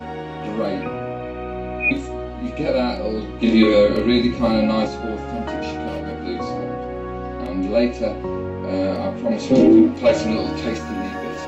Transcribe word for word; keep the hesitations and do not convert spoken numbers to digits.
Great. If you get that, it'll give you a, a really kind of nice, authentic Chicago blues sound. And later, uh, I promise we'll play some little tasty